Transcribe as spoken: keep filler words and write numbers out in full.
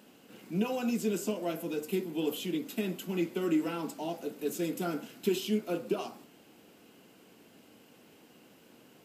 No one needs an assault rifle that's capable of shooting ten, twenty, thirty rounds off at the same time to shoot a duck.